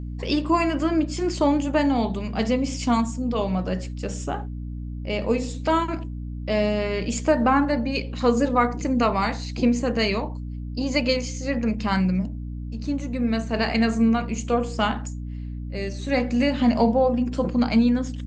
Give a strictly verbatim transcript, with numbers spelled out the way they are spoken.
İlk oynadığım için sonuncu ben oldum. Acemi şansım da olmadı açıkçası. E, o yüzden e, işte ben de bir hazır vaktim de var. Kimse de yok. İyice geliştirirdim kendimi. İkinci gün mesela en azından üç dört saat e, sürekli hani o bowling topunu en iyi nasıl